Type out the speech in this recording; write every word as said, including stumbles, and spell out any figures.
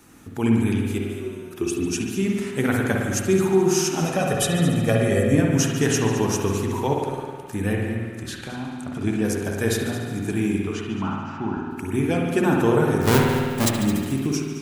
Πολύ μικρή ηλικία εκτός στη μουσική, έγραφε κάποιους στίχους, ανακάτεψε με την καλή έννοια μουσικές όπως το hip hop, τη reggae, τη ska. Από το δύο χιλιάδες δεκατέσσερα ιδρύει το σχήμα Full του Ρίγα και να τώρα εδώ μας την ειδική τους